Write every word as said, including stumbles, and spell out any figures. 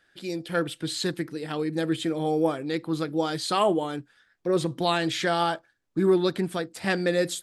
in terms specifically how we've never seen a hole in one. Nick was like, well, I saw one, but it was a blind shot. We were looking for like ten minutes.